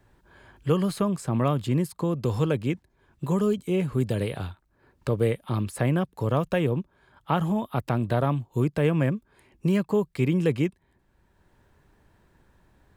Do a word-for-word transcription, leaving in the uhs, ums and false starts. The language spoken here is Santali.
ᱞᱚᱞᱚᱥᱚᱝ ᱥᱟᱢᱲᱟᱣ ᱡᱤᱱᱤᱥ ᱠᱚ ᱫᱚᱦᱚ ᱞᱟᱹᱜᱤᱫ ᱜᱚᱲᱚᱤᱪ ᱮ ᱦᱩᱭ ᱫᱟᱲᱮᱭᱟᱜᱼᱟ, ᱛᱚᱵᱮ ᱟᱢ ᱥᱟᱭᱤᱱ ᱟᱯ ᱠᱚᱨᱟᱣ ᱛᱟᱭᱚᱢ ᱟᱨᱦᱚᱸ ᱟᱛᱟᱝ ᱫᱟᱨᱟᱢ ᱦᱩᱭ ᱛᱟᱭᱚᱢᱮᱢ ᱱᱤᱭᱟᱹ ᱠᱚ ᱠᱤᱨᱤᱧ ᱞᱟᱹᱜᱤᱫ